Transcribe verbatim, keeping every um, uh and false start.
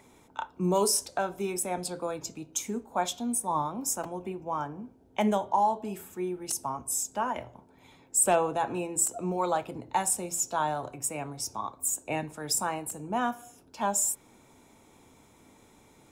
Most of the exams are going to be two questions long, some will be one, and they'll all be free response style. So that means more like an essay style exam response. And for science and math tests,